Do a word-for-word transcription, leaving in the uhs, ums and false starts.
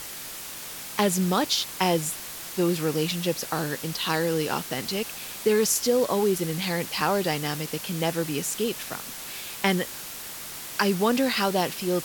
as much as those relationships are entirely authentic, there is still always an inherent power dynamic that can never be escaped from. And I wonder how that feels